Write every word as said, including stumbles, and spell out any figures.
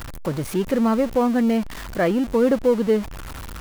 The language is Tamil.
கொஞ்சம் சீக்கிரமாவே போங்கண்ணே, ரயில் போயிட போகுது.